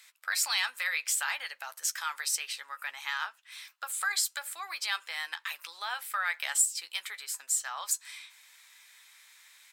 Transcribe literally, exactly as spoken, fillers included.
Personally, I'm very excited about this conversation we're going to have. But first, before we jump in, I'd love for our guests to introduce themselves.